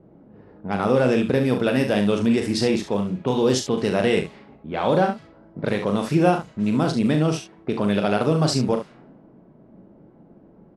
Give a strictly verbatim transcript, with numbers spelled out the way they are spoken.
Ganadora del Premio Planeta en dos mil dieciséis con Todo esto te daré, y ahora reconocida ni más ni menos que con el galardón más importante